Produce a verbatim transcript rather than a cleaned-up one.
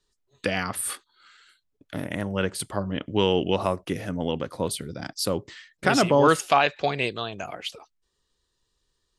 staff uh, analytics department will will help get him a little bit closer to that. So kind of both. Worth five point eight million dollars though.